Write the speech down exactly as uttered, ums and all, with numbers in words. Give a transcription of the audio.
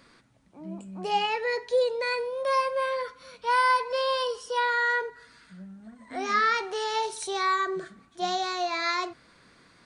Devaki Nandan Radhe Shyam, Radhe Shyam, Jai Radhe.